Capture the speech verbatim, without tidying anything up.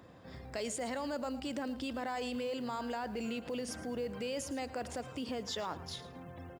कई शहरों में बम की धमकी भरा ईमेल मामला, दिल्ली पुलिस पूरे देश में कर सकती है जांच।